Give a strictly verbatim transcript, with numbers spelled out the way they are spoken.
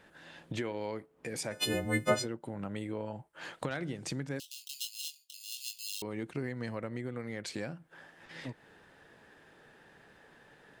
Yo, o sea, que muy parcero con un amigo, con alguien, ¿sí me entiendes? Yo creo que mi mejor amigo en la universidad.